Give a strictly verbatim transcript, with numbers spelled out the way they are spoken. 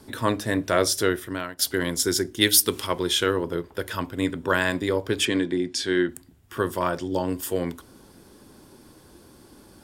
content does do from our experience is it gives the publisher or the, the company, the brand, the opportunity to provide long-form